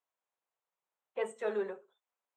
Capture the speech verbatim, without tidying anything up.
¿Qué es Cholulu?